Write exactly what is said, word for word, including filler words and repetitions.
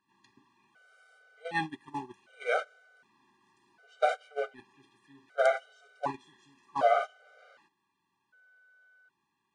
And we come over here. We'll start showing you just a few crafts. It's a twenty-six inch craft.